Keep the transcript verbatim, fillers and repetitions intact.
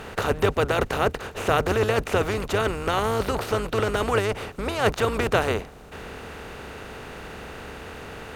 खाद्यपदार्थात साधलेल्या चवींच्या नाजूक संतुलनामुळे मी अचंबित आहे.